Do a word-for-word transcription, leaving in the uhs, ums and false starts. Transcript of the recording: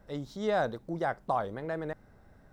ไอ้เหี้ยเดี๋ยวกูอยากต่อยแม่งได้ไหมเนี่ย